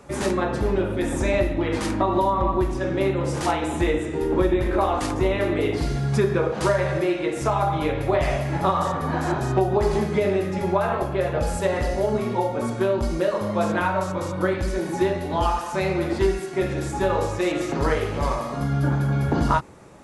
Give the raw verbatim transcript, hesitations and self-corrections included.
And my tuna fish sandwich along with tomato slices, but it caused damage to the bread, make it soggy and wet. Uh. But what you gonna do? I don't get upset, only over spilled milk, but not over grapes and Ziploc sandwiches, cause it still tastes great. Uh.